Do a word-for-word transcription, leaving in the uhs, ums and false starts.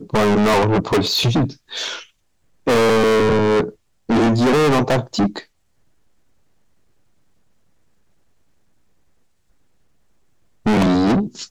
pôle nord ou le pôle sud. Euh, je dirais l'Antarctique. Oui.